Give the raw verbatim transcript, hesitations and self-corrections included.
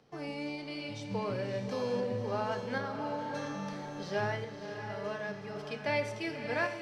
Лишь поэту одному жаль воробьев китайских брать.